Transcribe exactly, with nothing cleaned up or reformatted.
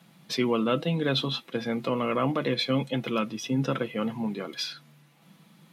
La desigualdad de ingresos presenta una gran variación entre las distintas regiones mundiales.